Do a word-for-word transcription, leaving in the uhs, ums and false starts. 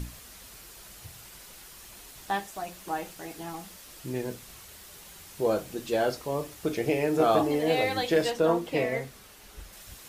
That's like life right now. Yeah. What, the jazz club? Put your hands up oh. in the air, like, like you just, just don't, don't care. care.